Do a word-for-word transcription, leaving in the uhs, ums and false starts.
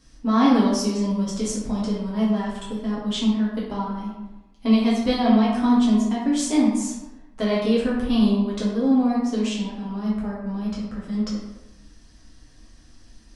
My little Susan was disappointed when I left without wishing her goodbye, and it has been on my conscience ever since that I gave her pain which a little more exertion on my part might have prevented.